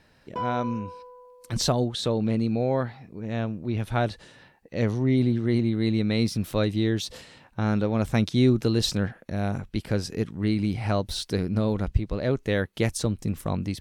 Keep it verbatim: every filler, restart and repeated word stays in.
um, and so so many more. Um, we have had a really, really, really amazing five years. And I want to thank you, the listener, uh, because it really helps to know that people out there get something from these